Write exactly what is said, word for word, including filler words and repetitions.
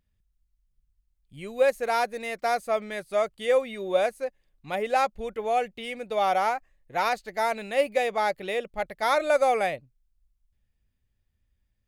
US राजनेतासभमेसँ केओ US महिला football team द्वारा राष्ट्रगान नहि गयबाक लेल फटकार लगौलनि।